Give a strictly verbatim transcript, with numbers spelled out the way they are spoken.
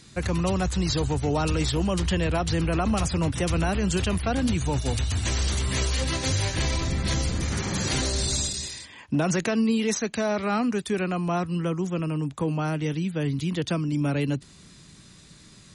Raka aminao anatin'izao vaovao alina izao malotra ny arabo izay mirahalahy manasanao ampitiavana ary anjoatra amin'ny farany ny vaovao. Nanjakan'ny resaka rano ireo toerana maro no lalovana nanomboka omaly ariva indrindra hatramin'ny maraina